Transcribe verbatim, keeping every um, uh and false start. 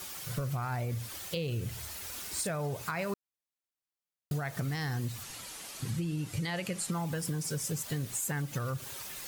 provide aid. So I always recommend the Connecticut Small Business Assistance Center